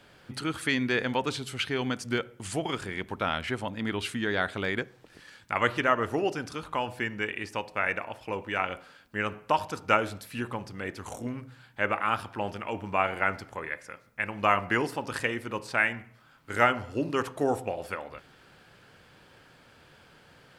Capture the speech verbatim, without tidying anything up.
terugvinden en wat is het verschil met de vorige reportage van inmiddels vier jaar geleden? Nou, wat je daar bijvoorbeeld in terug kan vinden is dat wij de afgelopen jaren meer dan tachtigduizend vierkante meter groen hebben aangeplant in openbare ruimteprojecten. En om daar een beeld van te geven, dat zijn ruim honderd korfbalvelden.